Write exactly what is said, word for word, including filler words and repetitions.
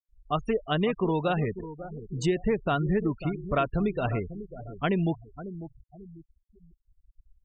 असे अनेक रोग आहेत जेथे सांधेदुखी प्राथमिक आहे आणि मुख्य